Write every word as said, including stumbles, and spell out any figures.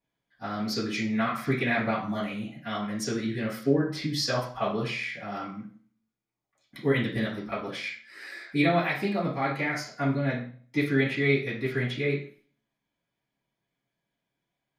um, so that you're not freaking out about money, um, and so that you can afford to self-publish um, or independently publish. You know what? I think on the podcast, I'm going to differentiate, uh, differentiate